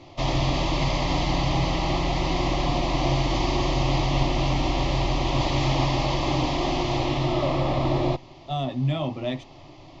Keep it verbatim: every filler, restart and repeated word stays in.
Uh, no, but actually.